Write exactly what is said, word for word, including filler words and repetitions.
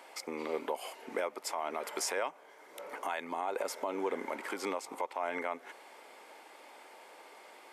doch mehr bezahlen als bisher. Einmal erstmal nur, damit man die Krisenlasten verteilen kann.